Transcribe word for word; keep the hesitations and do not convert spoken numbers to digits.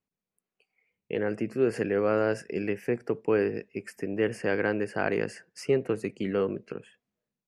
En altitudes elevadas, el efecto puede extenderse a grandes áreas, cientos de kilómetros.